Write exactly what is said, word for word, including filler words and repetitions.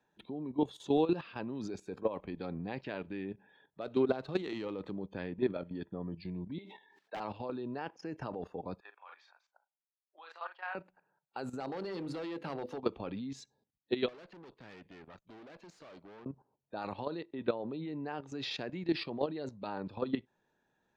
که او میگفت صلح هنوز استقرار پیدا نکرده و دولت‌های ایالات متحده و ویتنام جنوبی در حال نقض توافقات پاریس هستند. او اظهار کرد از زمان امضای توافق پاریس ایالات متحده و دولت سایگون در حال ادامه نقض شدید شماری از بندهای